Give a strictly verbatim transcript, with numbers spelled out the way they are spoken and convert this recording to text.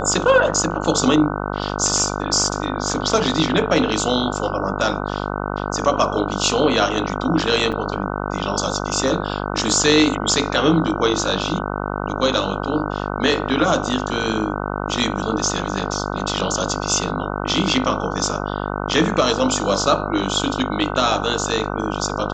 c'est pas, c'est pas forcément une... C'est, c'est, c'est pour ça que je dis, je n'ai pas une raison fondamentale. C'est pas par conviction, il n'y a rien du tout. J'ai rien contre l'intelligence artificielle. Je sais, je sais quand même de quoi il s'agit, de quoi il en retourne. Mais de là à dire que j'ai eu besoin des services d'intelligence artificielle, non. J'ai, j'ai pas encore fait ça. J'ai vu par exemple sur WhatsApp, ce truc Meta avait un cercle, je sais pas